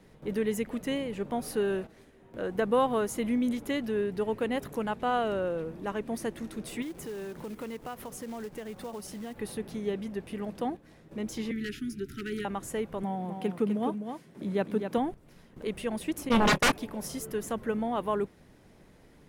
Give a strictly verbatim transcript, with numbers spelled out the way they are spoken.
et de les écouter. Je pense euh, euh, d'abord, c'est l'humilité de, de reconnaître qu'on n'a pas euh, la réponse à tout tout de suite, euh, qu'on ne connaît pas forcément le territoire aussi bien que ceux qui y habitent depuis longtemps, même si j'ai eu la chance de travailler à Marseille pendant, pendant quelques, quelques mois, mois, il y a peu il y a... de temps. Et puis ensuite, c'est une étape qui consiste simplement à avoir le